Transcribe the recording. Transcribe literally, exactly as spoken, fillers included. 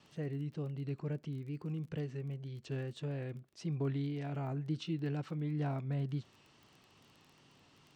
Serie di tondi decorativi con imprese medicee, cioè simboli araldici della famiglia Medici.